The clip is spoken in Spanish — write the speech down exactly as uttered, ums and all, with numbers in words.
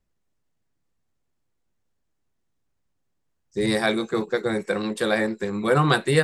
Sí, es algo que busca conectar mucho a la gente. Bueno, Matías.